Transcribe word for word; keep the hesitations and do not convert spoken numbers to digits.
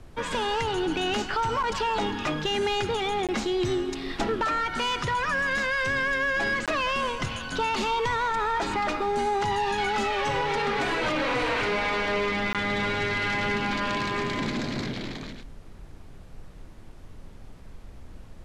देखो मुझे कि मैं दिल की बातें तुमसे कह ना सकूं।